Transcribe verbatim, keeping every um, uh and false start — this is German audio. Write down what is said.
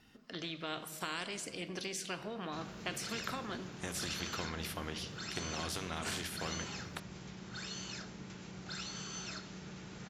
Lieber Faris Endris Rahoma, herzlich willkommen. Herzlich willkommen, ich freue mich genauso narrisch, ich freue mich.